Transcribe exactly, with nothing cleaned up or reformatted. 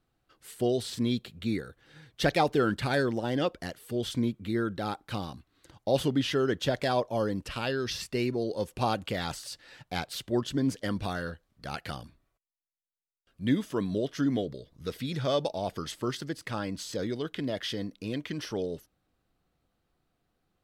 Full Sneak Gear. Check out their entire lineup at full sneak gear dot com. Also be sure to check out our entire stable of podcasts at sportsmans empire dot com. New from Moultrie Mobile, the Feed Hub offers first-of-its-kind cellular connection and control